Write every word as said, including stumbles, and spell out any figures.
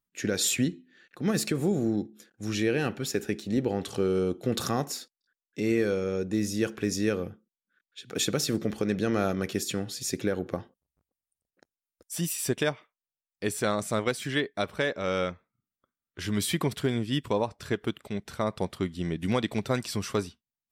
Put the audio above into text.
tu la suis. Comment est-ce que vous, vous, vous gérez un peu cet équilibre entre euh, contraintes et euh, désir, plaisir? Je sais pas, je sais pas si vous comprenez bien ma, ma question, si c'est clair ou pas. Si, si, c'est clair. Et c'est un, c'est un vrai sujet. Après, euh, je me suis construit une vie pour avoir très peu de contraintes, entre guillemets. Du moins, des contraintes qui sont choisies.